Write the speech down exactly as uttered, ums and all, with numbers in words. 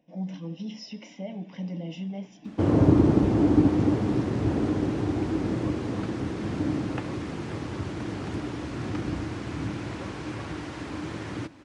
rencontre un vif succès auprès de la jeunesse italienne.